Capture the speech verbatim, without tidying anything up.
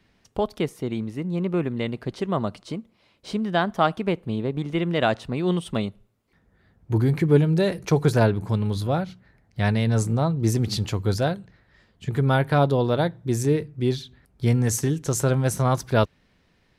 Podcast serimizin yeni bölümlerini kaçırmamak için şimdiden takip etmeyi ve bildirimleri açmayı unutmayın. Bugünkü bölümde çok özel bir konumuz var. Yani en azından bizim için çok özel. Çünkü Mercado olarak bizi bir yeni nesil tasarım ve sanat platformu